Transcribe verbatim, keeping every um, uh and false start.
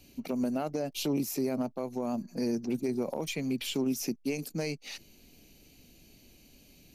promenadę przy ulicy Jana Pawła drugiego osiem i przy ulicy Pięknej.